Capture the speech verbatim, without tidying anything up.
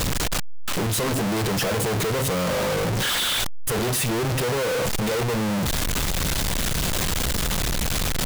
وصلت البيت ومش عارف ايه كده. ف فجيت في يوم كده جاي من